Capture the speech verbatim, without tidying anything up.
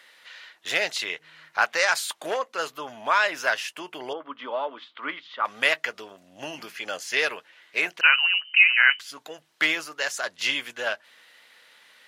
Gente, até as contas do mais astuto lobo de Wall Street, a meca do mundo financeiro, entraram com o peso dessa dívida